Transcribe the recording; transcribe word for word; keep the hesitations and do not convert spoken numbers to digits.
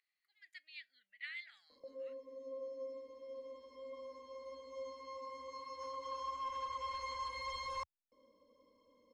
ก็มันจะมีอย่างอื่นไม่ได้หรอ